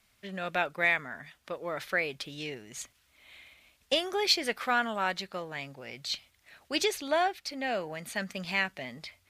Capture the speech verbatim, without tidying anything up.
to know about grammar, but were afraid to use. English is a chronological language. We just love to know when something happened.